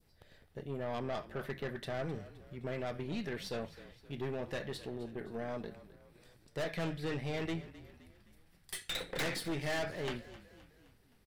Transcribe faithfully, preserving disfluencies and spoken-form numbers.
But, you know, I'm not perfect every time, and you may not be either, so you do want that just a little bit rounded. That comes in handy. Next we have a